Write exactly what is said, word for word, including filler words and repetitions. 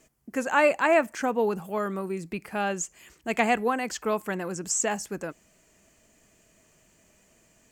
because I, I have trouble with horror movies because, like, I had one ex-girlfriend that was obsessed with them.